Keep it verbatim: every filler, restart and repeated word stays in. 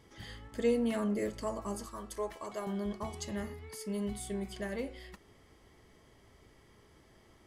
Pre-neandertal azıxantrop adamının alt çənəsinin sümükləri